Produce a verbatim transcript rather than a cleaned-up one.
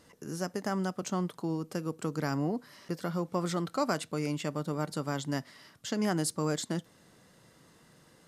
Zapytam na początku tego programu, by trochę uporządkować pojęcia, bo to bardzo ważne, przemiany społeczne.